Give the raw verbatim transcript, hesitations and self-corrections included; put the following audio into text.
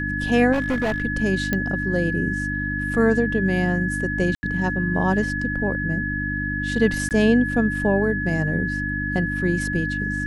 The care of the reputation of ladies further demands that they should have a modest deportment, should abstain from forward manners and free speeches.